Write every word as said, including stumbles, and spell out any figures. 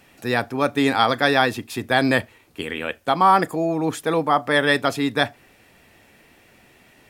Ja tuotiin alkajaisiksi tänne kirjoittamaan kuulustelupapereita siitä